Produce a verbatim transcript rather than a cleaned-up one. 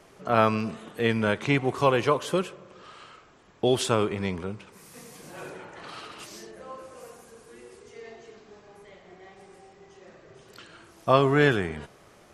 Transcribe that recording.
um, in uh, Keble College, Oxford, also in England. Oh, really?